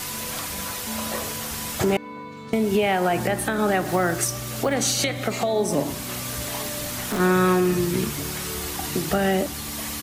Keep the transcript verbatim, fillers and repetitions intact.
Man, yeah, like, that's not how that works. What a shit proposal. Um, but...